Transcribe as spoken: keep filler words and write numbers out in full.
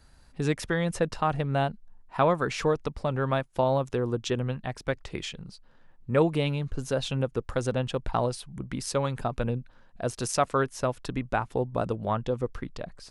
His experience had taught him that, however short the plunder might fall of their legitimate expectations, no gang in possession of the presidential palace would be so incompetent as to suffer itself to be baffled by the want of a pretext.